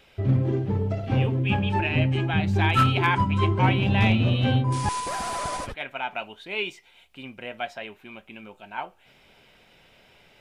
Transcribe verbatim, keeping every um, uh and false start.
Eu me breve vai sair rapidinho, olha ele aí. Eu quero falar pra vocês que em breve vai sair o filme aqui no meu canal.